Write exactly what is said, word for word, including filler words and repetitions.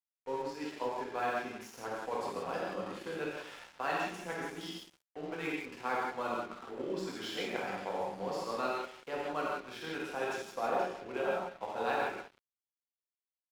um sich auf den Valentinstag vorzubereiten. Und ich finde, Valentinstag ist nicht unbedingt ein Tag, wo man große Geschenke einkaufen muss, sondern eher, wo man eine schöne Zeit zu zweit oder auch alleine